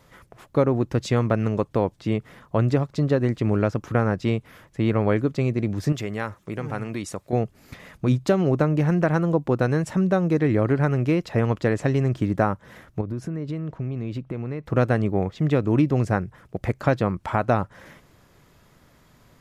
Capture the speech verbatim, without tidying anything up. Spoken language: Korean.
국가로부터 지원받는 것도 없지 언제 확진자 될지 몰라서 불안하지. 그래서 이런 월급쟁이들이 무슨 죄냐 뭐 이런 음. 반응도 있었고 뭐 이 점 오 단계 한 달 하는 것보다는 삼 단계를 열흘 하는 게 자영업자를 살리는 길이다. 뭐 느슨해진 국민의식 때문에 돌아다니고 심지어 놀이동산, 뭐 백화점, 바다